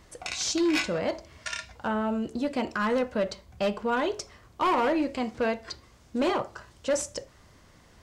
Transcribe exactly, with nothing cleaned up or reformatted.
sheen to it, um, you can either put egg white or you can put milk. Just